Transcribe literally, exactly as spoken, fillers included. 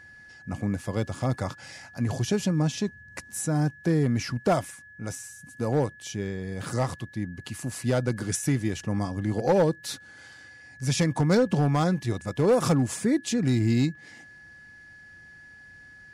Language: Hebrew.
אנחנו נפרט אחר כך. אני חושב שמה שקצת משותף לסדרות שהכרחת אותי בכיפוף יד אגרסיבי, יש לומר, לראות, זה שהן קומדיות רומנטיות, והתיאוריה החלופית שלי היא